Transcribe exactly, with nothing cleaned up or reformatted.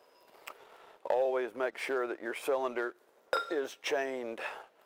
Always make sure that your cylinder is chained